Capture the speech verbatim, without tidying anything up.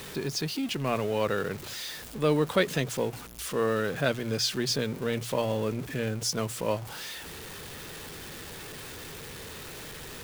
It's a huge amount of water, and though we're quite thankful for having this recent rainfall and, and snowfall,